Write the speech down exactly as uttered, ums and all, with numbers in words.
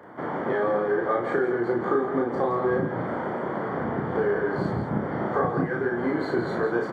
You know, there, I'm sure there's improvements on it. There's probably other uses for this